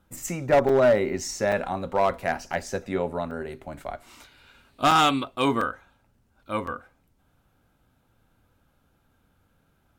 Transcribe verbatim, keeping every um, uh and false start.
N C double A is said on the broadcast. I set the over-under at eight point five. Um, over. Over.